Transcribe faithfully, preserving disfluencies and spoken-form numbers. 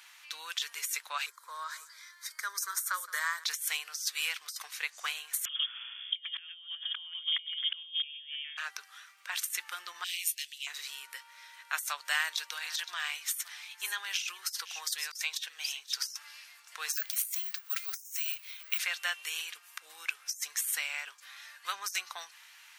Desse corre-corre, ficamos na saudade sem nos vermos com frequência, participando mais da minha vida. A saudade dói demais e não é justo com os meus sentimentos, pois o que sinto por você é verdadeiro, puro, sincero. Vamos encontrar